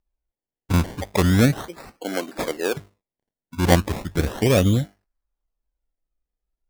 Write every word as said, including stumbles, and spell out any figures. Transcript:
Sus comienzos como luchador, durante su tercer año,